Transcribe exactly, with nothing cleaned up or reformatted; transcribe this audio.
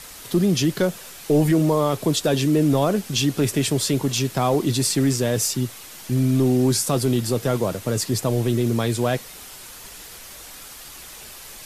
tudo indica, houve uma quantidade menor de PlayStation cinco digital e de Series S nos Estados Unidos até agora. Parece que eles estavam vendendo mais o X.